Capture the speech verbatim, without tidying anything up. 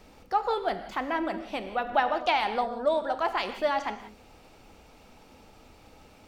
ก็คือเหมือนฉันน่ะเหมือนเห็นแวบๆว่าแกลงรูปแล้วก็ใส่เสื้อฉัน